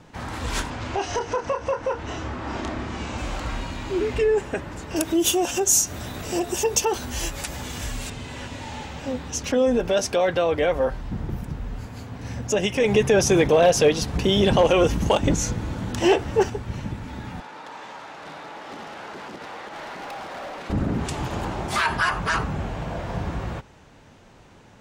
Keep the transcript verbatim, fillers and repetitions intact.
Look at that! Yes! It's truly the best guard dog ever. It's like he couldn't get to us through the glass, so he just peed all over the place.